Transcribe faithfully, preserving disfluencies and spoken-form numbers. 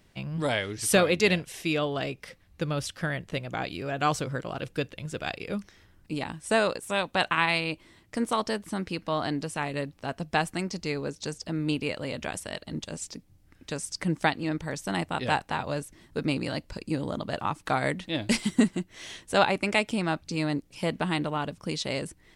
Right. Which is so fine, it didn't yeah. feel like the most current thing about you. I'd also heard a lot of good things about you. Yeah. So, so, but I consulted some people and decided that the best thing to do was just immediately address it and just just confront you in person. I thought yeah. that that was would maybe like put you a little bit off guard. Yeah. So I think I came up to you and hid behind a lot of cliches.